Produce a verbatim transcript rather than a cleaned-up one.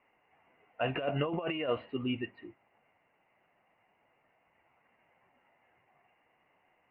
I've got nobody else to leave it to.